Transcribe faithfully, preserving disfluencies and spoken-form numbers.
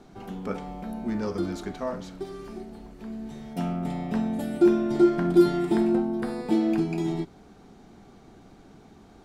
but we know them as guitars.